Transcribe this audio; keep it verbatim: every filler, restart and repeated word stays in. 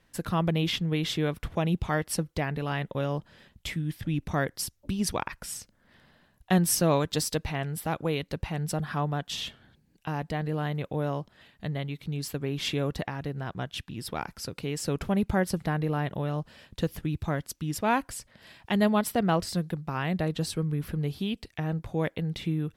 It's a combination ratio of twenty parts of dandelion oil to three parts beeswax. And so it just depends. That way it depends on how much uh, dandelion oil, and then you can use the ratio to add in that much beeswax. Okay, so twenty parts of dandelion oil to three parts beeswax. And then once they're melted and combined, I just remove from the heat and pour it into